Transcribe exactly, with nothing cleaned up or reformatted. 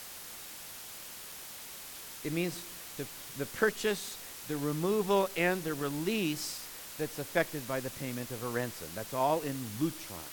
It means the, the purchase, the removal, and the release that's affected by the payment of a ransom. That's all in lutron.